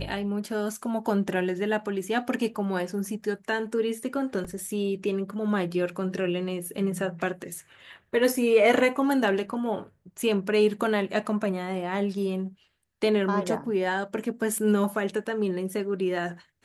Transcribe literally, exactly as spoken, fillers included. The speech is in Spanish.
Hay muchos como controles de la policía porque como es un sitio tan turístico, entonces sí tienen como mayor control en, es- en esas partes. Pero sí es recomendable como siempre ir con al- acompañada de alguien, tener Ah, mucho ya. cuidado porque pues no falta también la inseguridad.